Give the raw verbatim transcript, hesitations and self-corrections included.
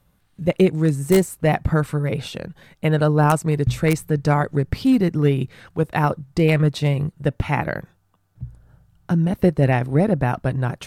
that it resists that perforation, and it allows me to trace the dart repeatedly without damaging the pattern. A method that I've read about but not